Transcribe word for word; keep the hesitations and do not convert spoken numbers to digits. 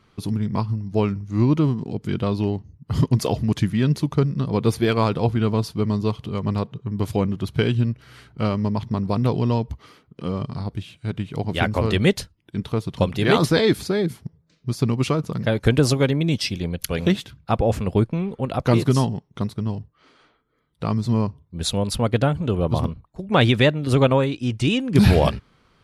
das unbedingt machen wollen würde, ob wir da so uns auch motivieren zu könnten, aber das wäre halt auch wieder was, wenn man sagt, äh, man hat ein befreundetes Pärchen, äh, man macht mal einen Wanderurlaub, äh, hab ich, hätte ich auch auf ja, jeden Fall. Ja, kommt ihr mit? Interesse dran. Kommt ihr ja, mit? Ja, safe, safe. Müsst ihr nur Bescheid sagen. Ja, könnt ihr sogar die Mini-Chili mitbringen. Echt? Ab auf den Rücken und ab Ganz geht's. genau, ganz genau. Da müssen wir... Müssen wir uns mal Gedanken drüber machen. Guck mal, hier werden sogar neue Ideen geboren.